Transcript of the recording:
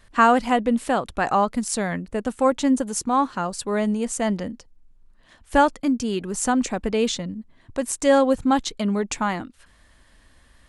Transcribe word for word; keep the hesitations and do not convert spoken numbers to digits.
how it had been felt by all concerned that the fortunes of the small house were in the ascendant. Felt indeed with some trepidation, but still with much inward triumph.